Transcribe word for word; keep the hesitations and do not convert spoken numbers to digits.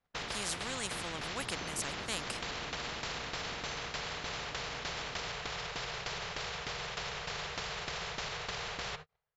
He is really full of wickedness, I think.